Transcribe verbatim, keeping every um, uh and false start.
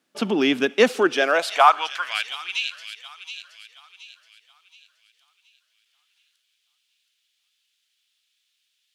to believe that if we're generous, God will provide what we need.